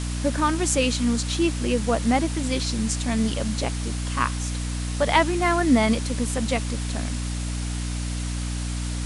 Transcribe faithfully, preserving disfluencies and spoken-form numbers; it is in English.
Her conversation was chiefly of what metaphysicians term the objective cast, but every now and then it took a subjective turn.